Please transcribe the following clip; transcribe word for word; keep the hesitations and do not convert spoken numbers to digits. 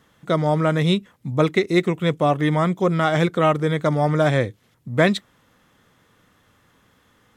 का मामला नहीं बल्कि एक रुकने पार्लिमान को नाअहल करार देने का मामला है। बेंच